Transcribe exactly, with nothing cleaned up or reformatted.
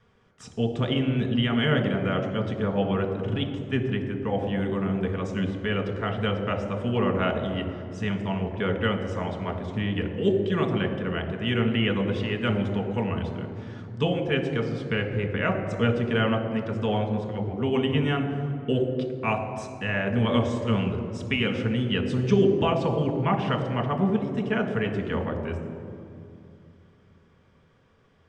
Och ta in Liam Ögren där, som jag tycker har varit riktigt, riktigt bra för Djurgården under hela slutspelet. Och kanske deras bästa forward här i semifinalen mot Björklöven tillsammans med Marcus Kryger. Och Jonathan Lekkerimäki. Det är ju den ledande kedjan hos Stockholm just nu. De tre tycker jag ska spela P P ett. Och jag tycker även att Niklas Danielsson ska vara på blå linjen. Och att eh, Noah Östlund, spelgeniet, som jobbar så hårt match efter match. Han får väl lite cred för det tycker jag faktiskt.